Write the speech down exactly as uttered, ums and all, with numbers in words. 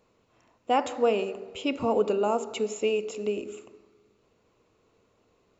That way, people would love to see it live.